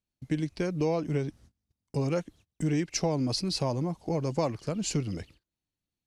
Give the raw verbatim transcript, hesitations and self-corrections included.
birlikte doğal üre olarak üreyip çoğalmasını sağlamak, orada varlıklarını sürdürmek.